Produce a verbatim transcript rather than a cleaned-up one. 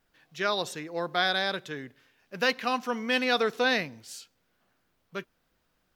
jealousy, or bad attitude. And they come from many other things. But